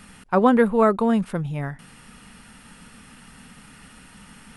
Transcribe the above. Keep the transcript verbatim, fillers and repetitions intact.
I wonder who are going from here.